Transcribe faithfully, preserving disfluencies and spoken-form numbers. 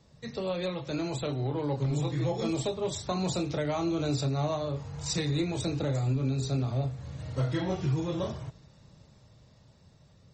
Y todavía lo tenemos seguro. Lo que, nosotros, lo que nosotros estamos entregando en Ensenada, seguimos entregando en Ensenada. ¿Para qué multijugos no?